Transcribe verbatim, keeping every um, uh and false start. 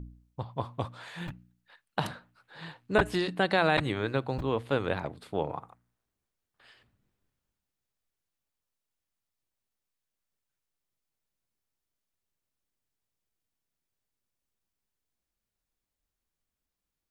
啊，那其实那看来你们的工作氛围还不错嘛。